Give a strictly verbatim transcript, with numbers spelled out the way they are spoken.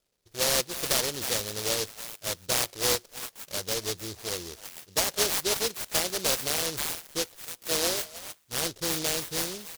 well, just about anything in the way of dock work uh, they will do for you. The dock work's different. Find them at nine six four, one nine one nine.